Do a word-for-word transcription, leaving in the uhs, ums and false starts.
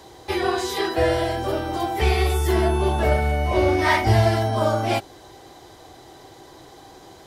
Nos cheveux dont on fait ce qu'on veut, on a de beaux